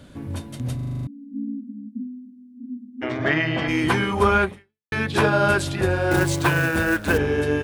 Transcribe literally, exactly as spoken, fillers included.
Me, you were just yesterday.